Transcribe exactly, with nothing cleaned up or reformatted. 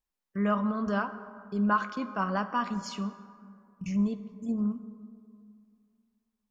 Leur mandat est marqué par l'apparition d'une épidémie.